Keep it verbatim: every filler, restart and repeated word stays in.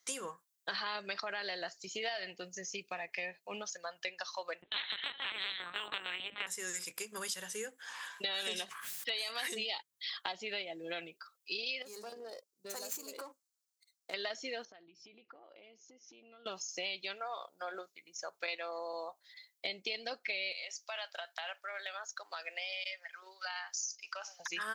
activo. Ajá, mejora la elasticidad, entonces sí, para que uno se mantenga joven. Ácido, dije, ¿qué? ¿Me voy a echar ácido? No, no, no, se llama así ácido hialurónico. Y después ¿Y de, de salicílico? El ácido salicílico, ese sí no lo sé, yo no, no lo utilizo, pero entiendo que es para tratar problemas como acné, verrugas y cosas así. Ah,